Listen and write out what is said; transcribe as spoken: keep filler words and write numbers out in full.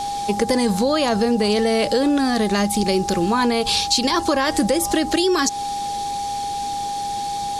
Câtă nevoie avem de ele în relațiile interumane și neapărat despre prima